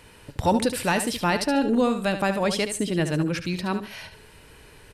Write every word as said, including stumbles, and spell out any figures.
promptet fleißig weiter, nur weil wir euch jetzt nicht in der Sendung gespielt haben.